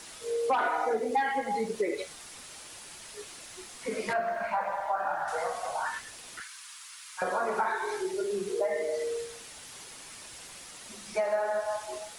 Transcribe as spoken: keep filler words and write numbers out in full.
Right, so we're now going to do the bridge. Because it doesn't help quite nicely for that. So on your back, you will use the legs together.